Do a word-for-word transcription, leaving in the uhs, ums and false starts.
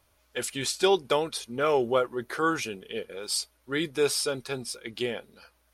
If you still don't know what recursion is, read this sentence again.